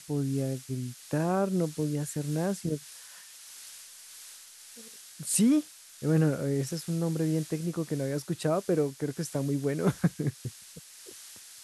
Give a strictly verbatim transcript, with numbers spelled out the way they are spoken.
podía gritar, no podía hacer nada, sino sí, bueno, ese es un nombre bien técnico que no había escuchado, pero creo que está muy bueno.